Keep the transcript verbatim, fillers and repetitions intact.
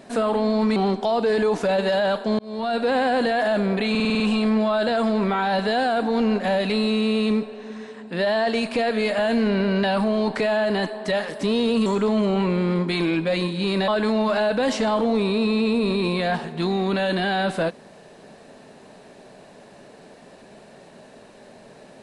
كفروا من قبل فذاقوا وبال أمرهم ولهم عذاب أليم ذلك بأنه كانت تأتيهم رسلهم بالبينات قالوا أبشر يهدوننا فكفروا